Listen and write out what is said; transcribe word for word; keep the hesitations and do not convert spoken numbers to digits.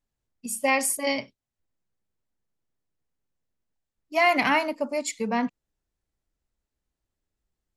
İsterse yani aynı kapıya çıkıyor. Ben